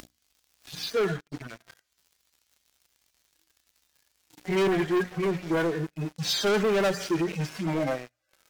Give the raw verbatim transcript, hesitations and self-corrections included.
serve together. Community, community together, serving in our city in some way.